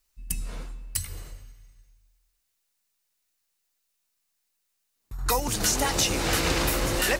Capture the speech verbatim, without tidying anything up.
Gold statue. Let